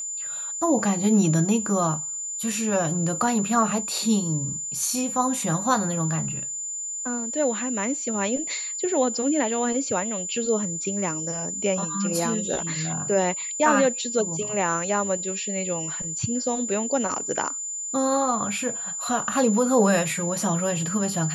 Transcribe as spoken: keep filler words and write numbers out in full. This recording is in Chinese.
那我感觉你的那个就是你的观影票还挺西方玄幻的那种感觉。嗯，对，我还蛮喜欢，因为就是我总体来说，我很喜欢那种制作很精良的电啊，影这个样子。确实，对，要么大制就制作精作。良，要么就是那种很轻松，不用过脑子的。嗯，是哈哈利波特，我也是，我小时候也是特别喜欢看。